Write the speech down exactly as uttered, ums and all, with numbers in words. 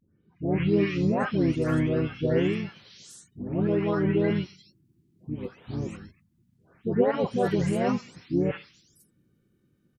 We'll give you nothing during those days. When they wanted him, he was hungry. The devil said to him, Yes,